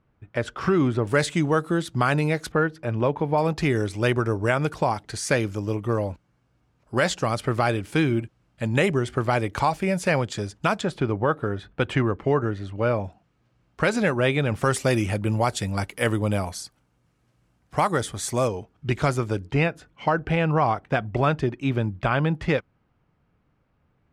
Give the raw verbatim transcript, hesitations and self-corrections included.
as crews of rescue workers, mining experts, and local volunteers labored around the clock to save the little girl. Restaurants provided food, and neighbors provided coffee and sandwiches, not just to the workers, but to reporters as well. President Reagan and First Lady had been watching like everyone else. Progress was slow because of the dense, hard-pan rock that blunted even diamond-tipped